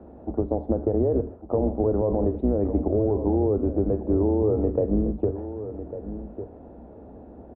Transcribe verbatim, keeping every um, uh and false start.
Donc au sens matériel, comme on pourrait le voir dans les films avec des gros robots de deux mètres de haut, métalliques, métalliques.